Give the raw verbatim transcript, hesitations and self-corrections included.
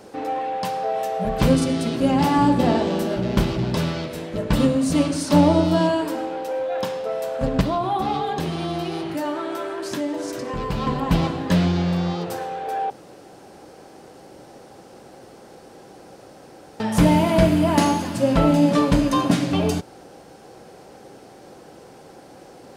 We're closer together. The music's over. The morning comes this time. Day after day.